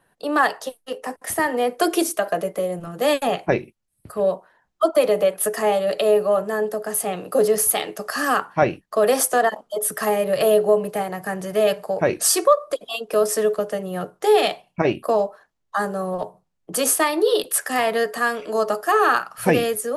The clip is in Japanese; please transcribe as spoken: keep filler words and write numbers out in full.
今、けたくさんネット記事とか出てるので、はい。こう、ホテルで使える英語なんとか線ごじゅっ線とか、はい。こう、レストランで使える英語みたいな感じで、こう、はい。絞って勉強することによって、はい。こう、あの、実際に使える単語とかフはい。レーズを